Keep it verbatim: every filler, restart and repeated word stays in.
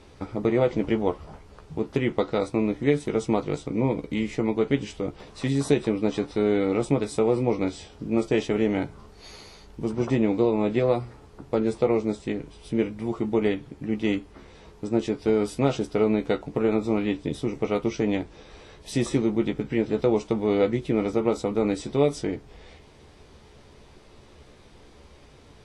обогревательный прибор. Вот три пока основных версии рассматриваются. Ну и еще могу отметить, что в связи с этим, значит, рассматривается возможность в настоящее время возбуждения уголовного дела по неосторожности, смерть двух и более людей. Значит, с нашей стороны, как управление надзорной деятельности службы пожаротушения, все силы были предприняты для того, чтобы объективно разобраться в данной ситуации.